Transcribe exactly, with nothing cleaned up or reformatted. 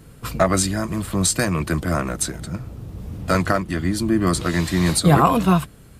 Aber Sie haben ihm von Stan und dem Perlen erzählt, hm? Dann kam Ihr Riesenbaby aus Argentinien zurück? Ja, und war